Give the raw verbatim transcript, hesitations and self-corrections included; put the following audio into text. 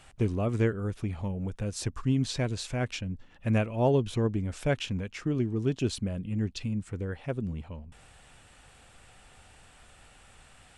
They love their earthly home with that supreme satisfaction and that all-absorbing affection that truly religious men entertain for their heavenly home.